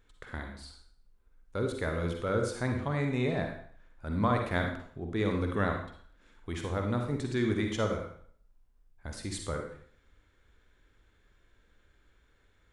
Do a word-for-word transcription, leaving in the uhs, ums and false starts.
Paz. Those gallows birds hang high in the air, and my camp will be on the ground. We shall have nothing to do with each other. As he spoke,